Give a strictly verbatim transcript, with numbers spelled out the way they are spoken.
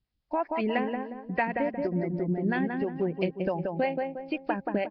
Kɔfi la da ɖe dome dome na dzogoe etɔ̃ ƒe tsikpakpe